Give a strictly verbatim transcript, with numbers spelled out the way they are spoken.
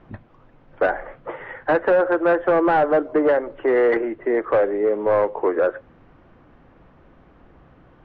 بله. حتی خدمت شما من اول بگم که هیته کاری ما کجاست.